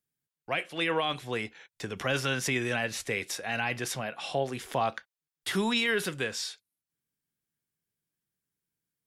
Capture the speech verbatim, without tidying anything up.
rightfully or wrongfully, to the presidency of the United States. And I just went, holy fuck. Two years of this.